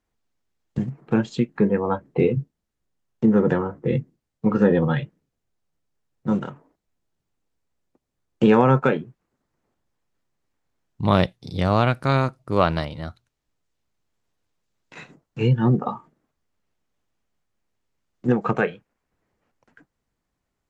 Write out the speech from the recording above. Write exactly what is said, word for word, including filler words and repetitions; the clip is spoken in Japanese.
プラスチックでもなくて、金属でもなくて、木材でもない。なんだ。え柔らかい。まあ、柔らかくはないな。え、なんだ。でも硬い。